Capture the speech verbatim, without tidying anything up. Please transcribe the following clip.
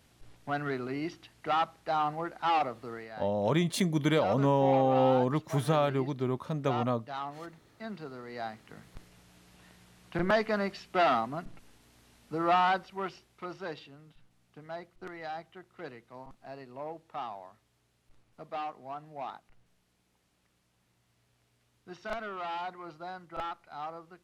when released, drop downward out of the reactor. 어, 어린 친구들의 언어를 구사하려고 노력한다거나. Downward into the reactor. To make an experiment, the rods were positioned to make the reactor critical at a low power, about one watt. The center rod was then dropped out of the